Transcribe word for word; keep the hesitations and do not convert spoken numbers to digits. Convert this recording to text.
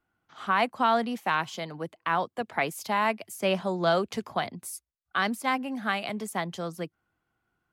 High quality fashion without the price tag. Say hello to Quince. I'm snagging high-end essentials like